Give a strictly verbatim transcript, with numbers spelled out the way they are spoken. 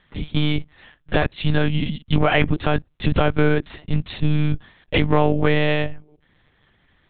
here that, you know, you, you were able to, to divert into a role where